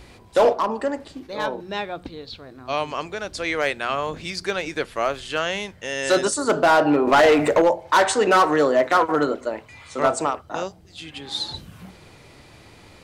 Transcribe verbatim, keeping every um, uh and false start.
Don't. I'm gonna keep. They have oh. Mega Pierce right now. Um, I'm gonna tell you right now. He's gonna either Frost Giant and. So this is a bad move. I well, actually, not really. I got rid of the thing, so that's not bad. Well, did you just?